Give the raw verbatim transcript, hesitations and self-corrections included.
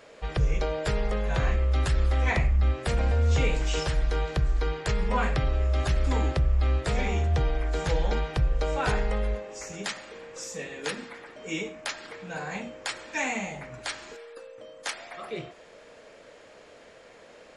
eight, nine, ten. Okay.